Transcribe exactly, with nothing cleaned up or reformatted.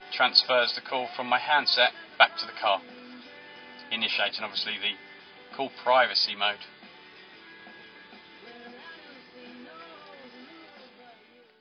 transfers the call from my handset back to the car, initiating obviously the call privacy mode.